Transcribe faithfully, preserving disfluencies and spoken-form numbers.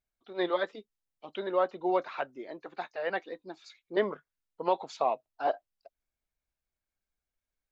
حطني دلوقتي حطني دلوقتي جوه تحدي، انت فتحت عينك لقيت نفسك نمر في موقف صعب. أ-